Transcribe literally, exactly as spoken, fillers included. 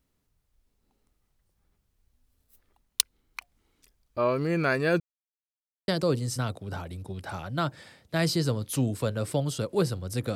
哦，因为哪家现在都已经是纳古塔、灵骨塔，那那一些什么祖坟的风水，为什么这个